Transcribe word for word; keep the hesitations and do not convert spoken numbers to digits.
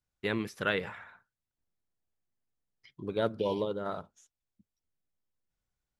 ايام مستريح. بجد والله ده.